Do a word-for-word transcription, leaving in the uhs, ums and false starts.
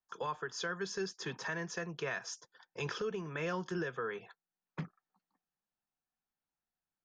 offered services to tenants and guests, including mail delivery.